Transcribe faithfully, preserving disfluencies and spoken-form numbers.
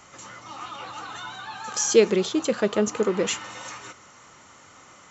все грехи тихоокеанский рубеж.